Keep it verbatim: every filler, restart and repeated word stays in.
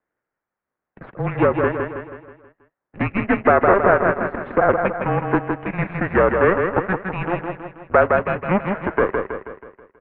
school जाते हैं, लेकिन जब बाबा साथ में छोड़ देते कि लिफ्ट से जाते हैं और फिर तीनों बाबा की ग्रुप से बैठे